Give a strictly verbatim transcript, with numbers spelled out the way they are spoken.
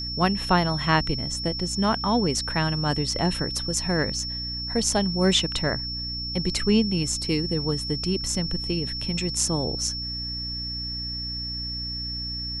One final happiness that does not always crown a mother's efforts was hers. Her son worshipped her, and between these two there was the deep sympathy of kindred souls.